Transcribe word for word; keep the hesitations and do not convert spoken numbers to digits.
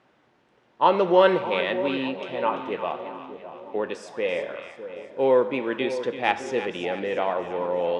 On the one hand, we cannot give up, or despair, or be reduced to passivity amid our world